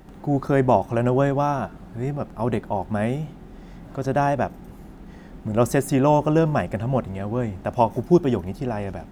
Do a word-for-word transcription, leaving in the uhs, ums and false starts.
กูเคยบอกแล้วนะเว้ยว่าเฮ้ยแบบเอาเด็กออกไหมก็จะได้แบบเหมือนเราเซตซีโร่ก็เริ่มใหม่กันทั้งหมดอย่างเงี้ยเว้ยแต่พอกูพูดประโยคนี้ทีไรแบบ